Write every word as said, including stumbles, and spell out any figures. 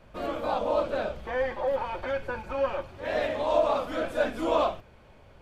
Verbote! Game over für Zensur! Game over für Zensur!